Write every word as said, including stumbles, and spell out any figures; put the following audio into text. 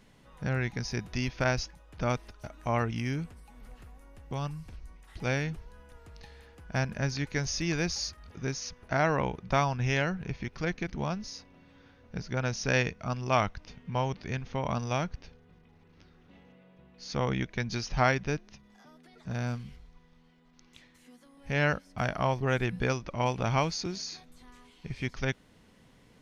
There you can see dfast dot r u one, play. And as you can see, this this arrow down here, if you click it once, it's gonna say unlocked, mode info unlocked. So you can just hide it. Um, here I already built all the houses. If you click